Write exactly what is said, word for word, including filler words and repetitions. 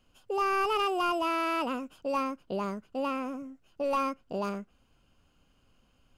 La la la la la la la la la la.